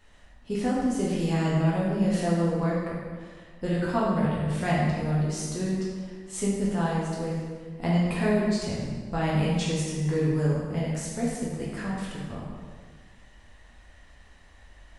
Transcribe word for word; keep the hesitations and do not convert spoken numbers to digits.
He felt as if he had not only a fellow worker, but a comrade and friend who understood, sympathized with, and encouraged him by an interest and goodwill inexpressibly comfortable.